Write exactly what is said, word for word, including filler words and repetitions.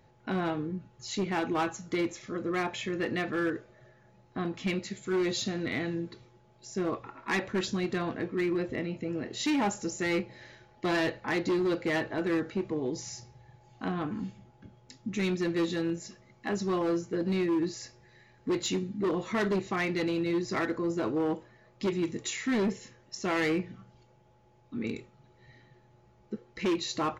Um, she had lots of dates for the rapture that never um, came to fruition, and so I personally don't agree with anything that she has to say, but I do look at other people's um, dreams and visions, as well as the news, which you will hardly find any news articles that will give you the truth. Sorry, let me, the page stopped